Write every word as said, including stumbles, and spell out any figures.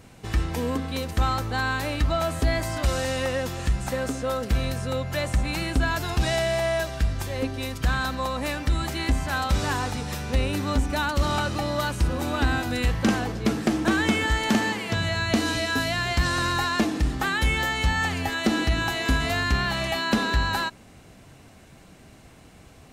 O que falta em você sou eu. Seu sorriso precisa do meu. Sei que tá morrendo de saudade. Vem buscar logo a sua metade. Ai, ai, ai, ai, ai, ai, ai, ai, ai. Ai, ai, ai, ai, ai, ai, ai, ai.